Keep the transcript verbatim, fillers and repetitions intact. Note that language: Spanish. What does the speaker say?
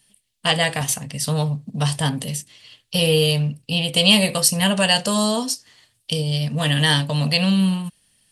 a la casa, que somos bastantes. Eh, y tenía que cocinar para todos. Eh, bueno, nada, como que en un